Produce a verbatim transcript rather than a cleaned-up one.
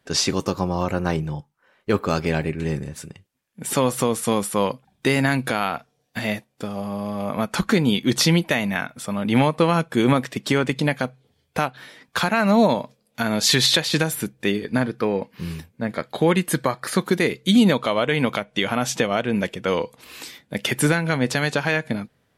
と仕事が回らないの、よく挙げられる例のやつね。そうそうそうそう。で、なんか、えー、っと、まあ、特にうちみたいな、そのリモートワークうまく適用できなかったからの、あの、出社しだすってなると、うん、なんか効率爆速でいいのか悪いのかっていう話ではあるんだけど、決断がめちゃめちゃ早くなっ